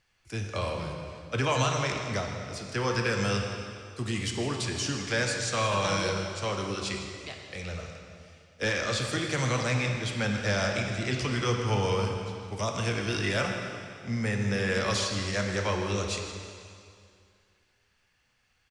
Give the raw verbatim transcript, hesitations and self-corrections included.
Det, og, og det var jo meget normalt en gang. Altså, det var det der med, du gik i skole til syvende klasse, så, øh, så var det ude at tjene. Ja. En eller anden. Øh, og selvfølgelig kan man godt ringe ind, hvis man er en af de ældre lyttere på programmet her, vi ved, I er der. Men øh, også sige, ja, men jeg var ude at tjene.